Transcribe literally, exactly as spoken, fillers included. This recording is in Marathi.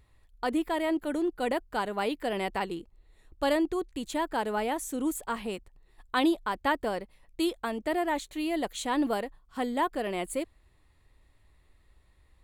अधिकाऱ्यांकडून कडक कारवाई करण्यात आली, परंतु तिच्या कारवाया सुरूच आहेत आणि आता तर ती आंतरराष्ट्रीय लक्ष्यांवर हल्ला करण्याचे